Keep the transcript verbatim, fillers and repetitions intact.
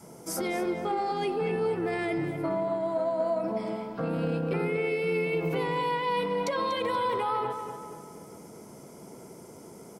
Simple human form, he even died on a